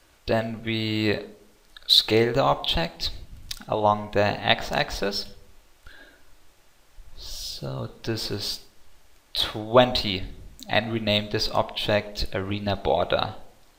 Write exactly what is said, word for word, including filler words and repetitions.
Then we scale the object along the x-axis. So this is twenty, and we name this object arena border.